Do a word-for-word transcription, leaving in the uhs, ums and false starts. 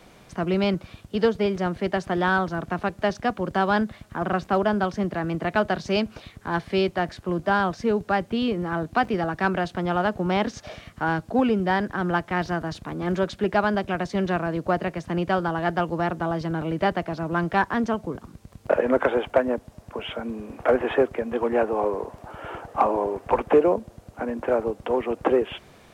establiment i dos d'ells han fet estallar els artefactes que portaven al restaurant del centre, mentre que el tercer ha fet explotar el seu pati, el pati de la Cambra Espanyola de Comerç, eh, colindant amb la Casa d'Espanya. Ens ho explicava en declaracions a Ràdio quatre aquesta nit el delegat del Govern de la Generalitat a Casablanca, Àngel Colom. En la Casa d'Espanya pues, han, parece ser que han degollado al, al portero, han entrado dos o tres